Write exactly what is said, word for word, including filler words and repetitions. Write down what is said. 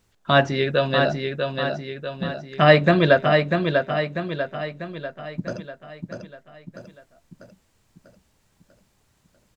हाँ जी एकदम हाँ मिला। जी एकदम हाँ मिला। जी एकदम हाँ मिला। जी हाँ एकदम एकदम मिला था। हाँ एकदम मिला था। हाँ एकदम मिला था। एकदम मिला था। एकदम मिला था। एकदम मिला था। एकदम मिला था। एकदम मिला था।